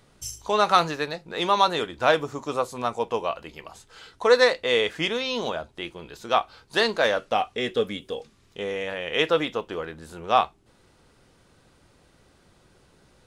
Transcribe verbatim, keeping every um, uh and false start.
こんな感じでね、今までよりだいぶ複雑なことができます。これで、えー、フィルインをやっていくんですが、前回やったはちビート、えー、はちビートと言われるリズムが、